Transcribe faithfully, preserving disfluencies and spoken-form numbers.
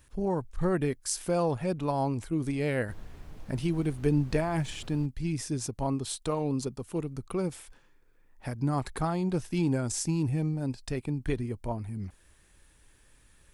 Poor Perdix fell headlong through the air, and he would have been dashed in pieces upon the stones at the foot of the cliff, had not kind Athena seen him and taken pity upon him.